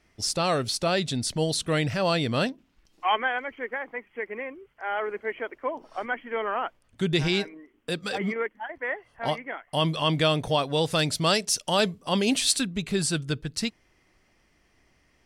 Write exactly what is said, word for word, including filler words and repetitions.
Star of stage and small screen, how are you, mate? Oh, man, I'm actually okay. Thanks for checking in. I uh, really appreciate the call. I'm actually doing all right. Good to hear. Um, it, are you okay, Bear? How I, are you going? I'm I'm going quite well, thanks, mates. I, I'm interested because of the particular